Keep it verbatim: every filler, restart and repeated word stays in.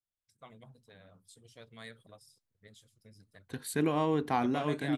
تطلع من الواحدة ت- تسيبه شوية مية وخلاص بينشف وتنزل تاني. تغسله او تعلقه لما باجي تاني